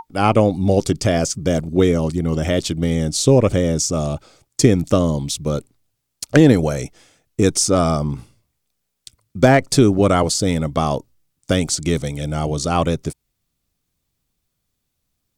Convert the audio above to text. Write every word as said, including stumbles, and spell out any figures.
I don't multitask that well. You know, the Hatchet Man sort of has uh, ten thumbs. But anyway, it's um, back to what I was saying about Thanksgiving. And I was out at the